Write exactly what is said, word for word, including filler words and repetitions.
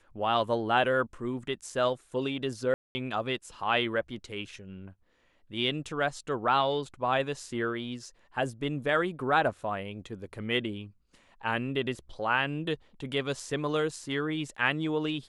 while the latter proved itself fully deserving of its high reputation. The interest aroused by the series has been very gratifying to the committee, and it is planned to give a similar series annually